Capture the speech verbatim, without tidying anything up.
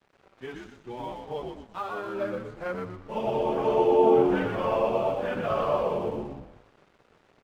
Alles Hemd,